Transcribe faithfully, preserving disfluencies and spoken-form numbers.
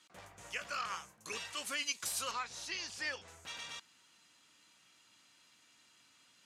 やだ、ゴッドフェニックス発進せよ。